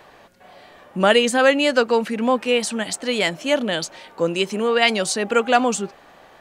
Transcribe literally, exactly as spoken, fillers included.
María Isabel Nieto confirmó que es una estrella en ciernes. Con diecinueve años se proclamó su